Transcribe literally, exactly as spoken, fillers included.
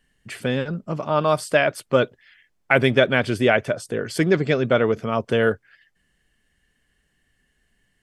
fan of on-off stats, but I think that matches the eye test there. Significantly better with him out there.